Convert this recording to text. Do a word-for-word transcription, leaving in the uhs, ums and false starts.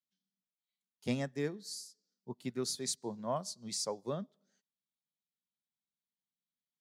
Quem é Deus? O que Deus fez por nós, nos salvando.